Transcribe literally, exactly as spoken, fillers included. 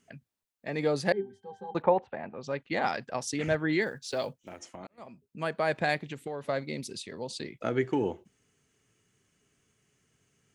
And he goes, hey, we still sell the Colts fans. I was like, yeah, I'll see him every year. So that's fine. I don't know, might buy a package of four or five games this year. We'll see. That'd be cool.